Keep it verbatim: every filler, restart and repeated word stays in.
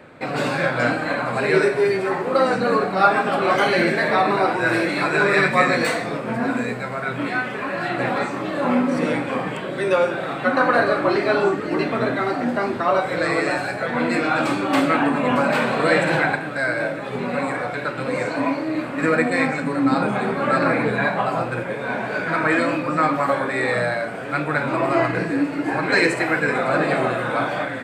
இந்த கட்டப்பட இருக்கிற பள்ளிகள் முடிப்பதற்கான திட்டம் காலத்தில் திட்டம் துவங்கியிருக்கோம். இது வரைக்கும் எங்களுக்கு ஒரு நாலு பணம் வந்திருக்கு. நம்ம இதுவும் முன்னாள் மாணவருடைய நன்கொடை மூலமாக தான் வந்திருக்கு. மொத்த எஸ்டிமேட் இதுக்கு பதினஞ்சு கோடி ரூபாய்.